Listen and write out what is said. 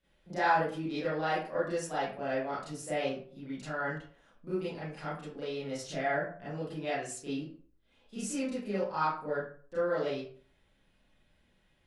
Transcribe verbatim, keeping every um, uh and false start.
"Doubt if you'd either like or dislike what I want to say," he returned, moving uncomfortably in his chair and looking at his feet. He seemed to feel awkward, thoroughly